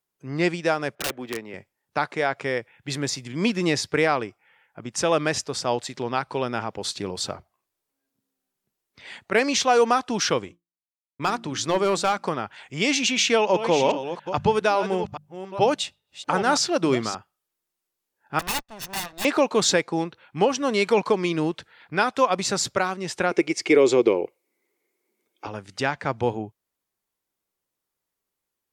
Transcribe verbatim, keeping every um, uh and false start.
nevídané prebudenie. Také, aké by sme si my dnes priali, aby celé mesto sa ocitlo na kolenách a postilo sa. Premýšľaj o Matúšovi. Matúš z Nového zákona. Ježiš išiel okolo a povedal mu, poď a nasleduj ma. A Matúš mal niekoľko sekúnd, možno niekoľko minút na to, aby sa správne strategicky rozhodol. Ale vďaka Bohu